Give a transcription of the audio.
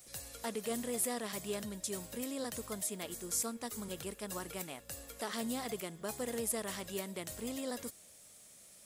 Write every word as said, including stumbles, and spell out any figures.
Adegan Reza Rahadian mencium Prilly Latukonsina itu sontak menggegerkan warganet. Tak hanya adegan baper Reza Rahadian dan Prilly Latukonsina,